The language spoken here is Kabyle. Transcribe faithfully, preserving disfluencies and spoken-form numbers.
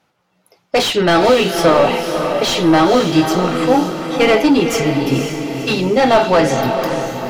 Acemma ur yettruḥ, acemma ur d-yettnulfu, kra din yettbeddil, i yenna Lavoisier.